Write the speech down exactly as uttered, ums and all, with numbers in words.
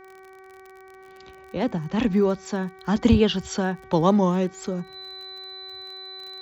Это оторвется, отрежется, поломается.